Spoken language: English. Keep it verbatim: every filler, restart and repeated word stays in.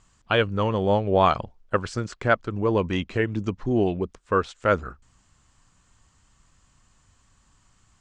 I have known a long while, ever since Captain Willoughby came to the pool with the first feather.